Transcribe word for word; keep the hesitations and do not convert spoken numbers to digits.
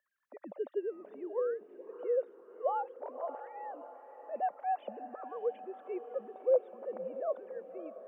Which escaped from his lips with a needle in her feet.